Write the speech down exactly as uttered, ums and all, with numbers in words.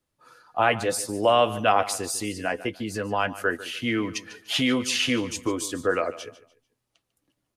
I just love Knox this season. I think he's in line for a huge, huge, huge boost in production.